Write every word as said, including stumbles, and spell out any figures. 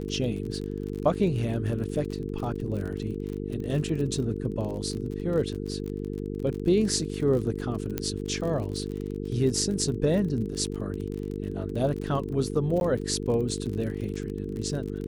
James, Buckingham had affected popularity and entered into the cabals of the Puritans. But being secure of the confidence of Charles, he had since abandoned this party, and on that account was the more exposed to their hatred and resentment.